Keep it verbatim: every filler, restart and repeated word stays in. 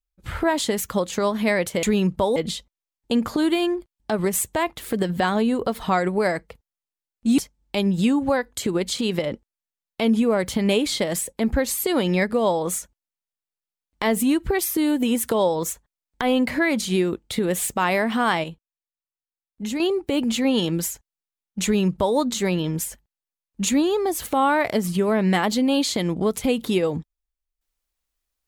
precious cultural heritage, dream boldly, including a respect for the value of hard work. You and you work to achieve it, and you are tenacious in pursuing your goals. As you pursue these goals, I encourage you to aspire high. Dream big dreams. Dream bold dreams. Dream as far as your imagination will take you.